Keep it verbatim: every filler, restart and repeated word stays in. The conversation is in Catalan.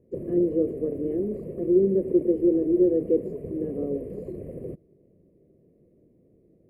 Àngels guardians havien de protegir la vida d'aquests nabals.